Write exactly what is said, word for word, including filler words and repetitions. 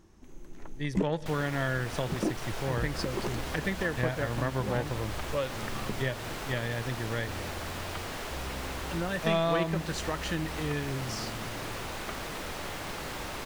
These both were in our Salty sixty-four. I think so too. I think they were put yeah, there. I remember both of them. But yeah, yeah, yeah. I think you're right. And then I think um, Wake of Destruction is